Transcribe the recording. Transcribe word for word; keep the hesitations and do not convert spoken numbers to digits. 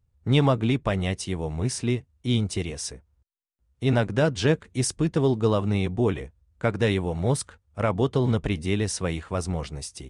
не могли понять его мысли и интересы. Иногда Джек испытывал головные боли, когда его мозг работал на пределе своих возможностей.